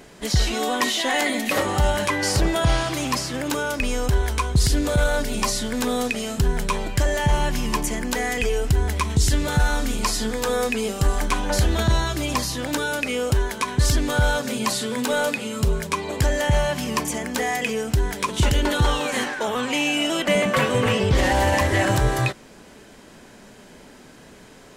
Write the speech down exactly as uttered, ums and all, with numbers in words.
It's you I'm shining for. Sumami, sumami, oh. Sumami, sumami, oh. I love you tenderly, oh. Sumami, sumami, oh. Sumami, sumami, oh. Sumami, sumami, oh. I love you tenderly, oh. But you don't know that only you did do me that.